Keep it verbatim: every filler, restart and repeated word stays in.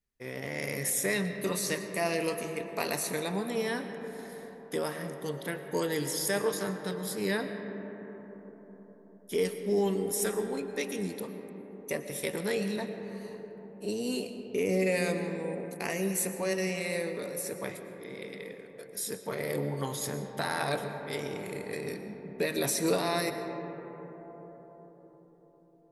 eh, centro, cerca de lo que es el Palacio de la Moneda. Te vas a encontrar con el Cerro Santa Lucía, que es un cerro muy pequeñito, que antes era una isla, y eh, ahí se puede, se puede, eh, se puede uno sentar, eh, ver la ciudad.